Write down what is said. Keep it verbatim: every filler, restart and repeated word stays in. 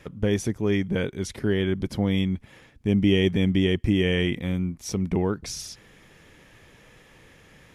basically that is created between the N B A, the N B A P A, and some dorks.